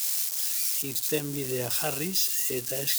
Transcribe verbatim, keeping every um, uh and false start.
irtenbidea jarriz eta ez